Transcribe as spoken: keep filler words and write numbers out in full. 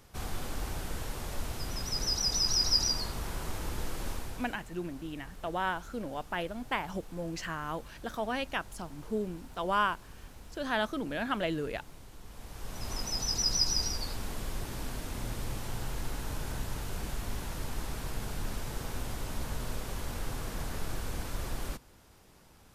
มันอาจจะดูเหมือนดีนะแต่ว่าคือหนูว่าไปตั้งแต่หกโมงเช้าแล้วเขาก็ให้กลับสองทุ่มแต่ว่าสุดท้ายแล้วคือหนูไม่ต้องทำอะไรเลยอะ